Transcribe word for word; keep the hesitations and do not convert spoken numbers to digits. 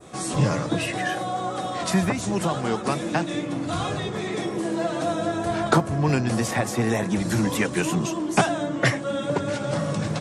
Ya Rabbi şükür. Sizde hiç mi utanma yok lan? He? Kapımın önünde serseriler gibi gürültü yapıyorsunuz. Ha?